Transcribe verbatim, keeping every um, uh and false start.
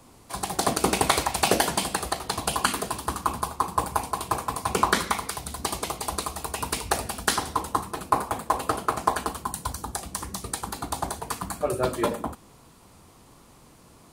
Faz desafio.